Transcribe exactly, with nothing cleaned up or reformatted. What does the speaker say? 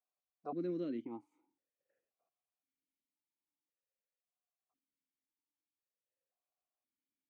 どこでもドアで行きます。